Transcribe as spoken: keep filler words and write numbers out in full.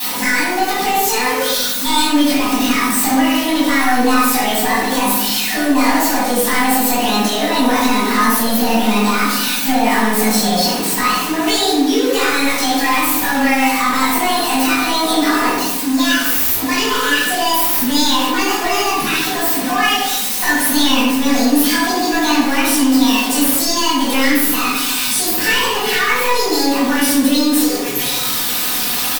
not a mythical stone, and we forgot the path. So we're going to be following that story as well, because who knows what these pharmacists are going to do and what kind of policies they're going to enact for their own associations. But Marie, you got an update for us over about something that's happening in Poland. Yes, one of the activists there, one of the, one of the practical support folks there, really, who's helping people get abortion care, Justina Bedromska. She's part of the powerfully named abortion dream team.